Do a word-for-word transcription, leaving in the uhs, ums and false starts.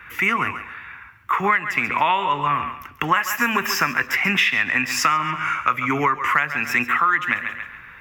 feeling quarantined, all alone. Bless them with some attention and some of your presence, encouragement.